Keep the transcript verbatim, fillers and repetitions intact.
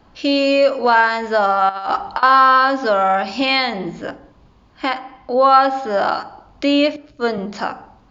He on the other hand was different.